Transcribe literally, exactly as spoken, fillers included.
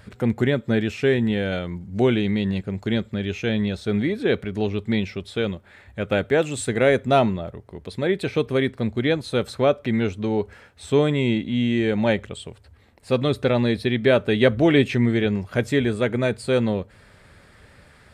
конкурентное решение, более-менее конкурентное решение с Nvidia предложит меньшую цену, это опять же сыграет нам на руку. Посмотрите, что творит конкуренция в схватке между Sony и Microsoft. С одной стороны, эти ребята, я более чем уверен, хотели загнать цену